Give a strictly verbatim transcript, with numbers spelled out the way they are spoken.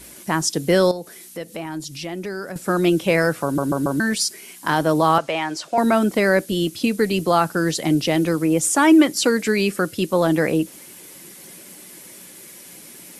passed a bill that bans gender-affirming care for minors. Uh, the law bans hormone therapy, puberty blockers, and gender reassignment surgery for people under eight.